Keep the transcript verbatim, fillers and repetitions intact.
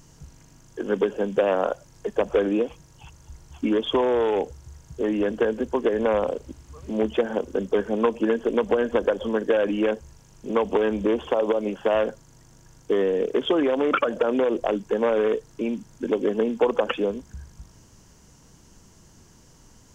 representa esta pérdida, y eso evidentemente es porque hay una muchas empresas no quieren no pueden sacar su mercadería, no pueden desaduanizar, eh, eso digamos impactando al, al tema de, in, de lo que es la importación.